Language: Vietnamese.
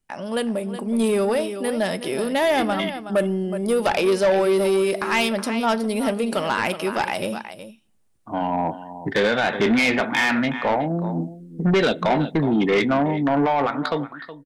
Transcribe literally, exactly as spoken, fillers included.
bạn lên mình cũng nhiều ấy, nên là kiểu nếu mà mình như vậy rồi thì ai mà chăm lo cho những thành viên còn lại, kiểu vậy. Ồ, thực ra là Tiến nghe giọng An ấy có không biết là có một cái gì đấy nó nó lo lắng không?